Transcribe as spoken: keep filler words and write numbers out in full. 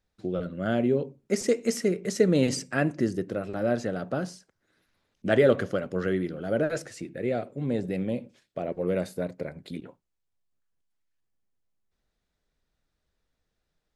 fuga de anuario. Ese, ese, ese mes antes de trasladarse a La Paz, daría lo que fuera por revivirlo. La verdad es que sí, daría un mes de me para volver a estar tranquilo.